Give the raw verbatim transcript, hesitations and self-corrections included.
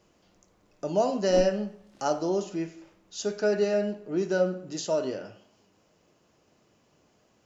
Among them are those with circadian rhythm disorder.